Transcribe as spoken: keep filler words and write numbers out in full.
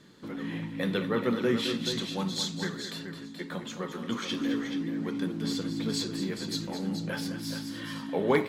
And the revelations to one spirit becomes revolutionary within the simplicity of its own essence. Awake